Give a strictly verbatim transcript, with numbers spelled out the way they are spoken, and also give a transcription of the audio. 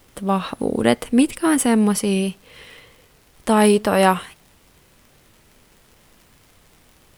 vahvuudet? Mitkä on semmosia taitoja,